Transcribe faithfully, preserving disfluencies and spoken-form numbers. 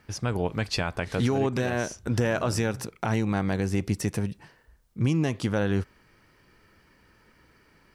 Ezt meg, megcsinálták. Tehát jó, de, de azért álljunk már meg az építét, hogy mindenkivel elő